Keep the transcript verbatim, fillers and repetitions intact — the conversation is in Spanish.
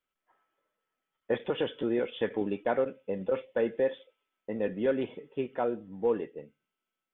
Estos estudios se publicaron en dos papers en el Biological Bulletin.